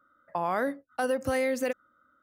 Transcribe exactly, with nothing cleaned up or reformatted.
are other players that